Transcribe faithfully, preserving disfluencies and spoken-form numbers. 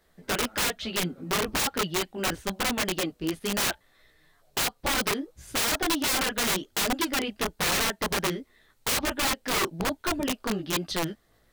தொலைக்காட்சியின் நிர்வாக இயக்குனர் சுப்பிரமணியன் பேசினார். அப்போது சாதனையாளர்களை அங்கீகரித்து பாராட்டுவது அவர்களுக்கு ஊக்கமளிக்கும் என்று